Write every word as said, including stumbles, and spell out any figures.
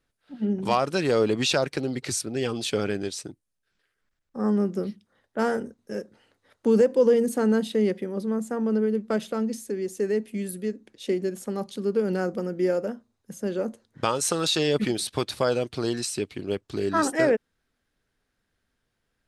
Hmm, Vardır ya öyle bir şarkının bir kısmını yanlış öğrenirsin. anladım. Ben e, bu rap olayını senden şey yapayım. O zaman sen bana böyle bir başlangıç seviyesi rap yüz bir şeyleri sanatçıları öner bana bir ara. Mesaj at. Ben sana şey yapayım, Spotify'dan playlist yapayım, rap Ha playlistten. evet.